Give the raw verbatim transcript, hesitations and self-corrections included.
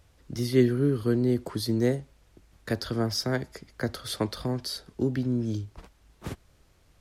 dix-huit rue René Cousinet, quatre-vingt-cinq, quatre cent trente Aubigny